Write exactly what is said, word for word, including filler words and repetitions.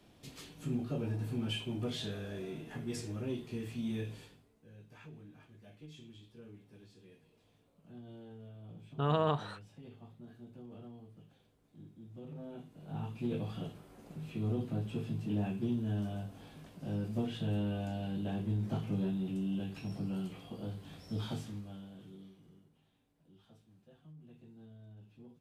في المقابل هذا فما شكون برشا يحب يسمع رايك في تحول احمد العكاشي ومجدي تراوي للترجي الرياضي. اه صحيح وقتنا احنا تو راهو برا عقليه اخرى. في اوروبا تشوف انت لاعبين برشا لاعبين انتقلوا يعني كيف نقولوا الخصم الخصم نتاعهم، لكن في وقت